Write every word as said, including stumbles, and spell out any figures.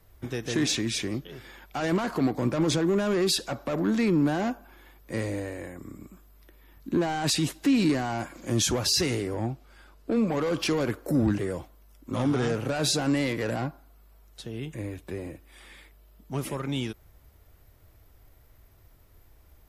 Sí, sí, sí. Además, como contamos alguna vez, a Paulina eh, la asistía en su aseo un morocho hercúleo, nombre de raza negra. Sí. Este, muy fornido.